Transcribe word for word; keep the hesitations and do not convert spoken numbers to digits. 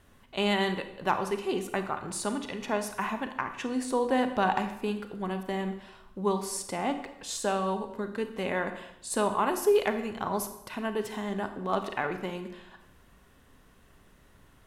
And that was the case. I've gotten so much interest. I haven't actually sold it, but I think one of them will stick. So we're good there. So honestly, everything else, ten out of ten, loved everything.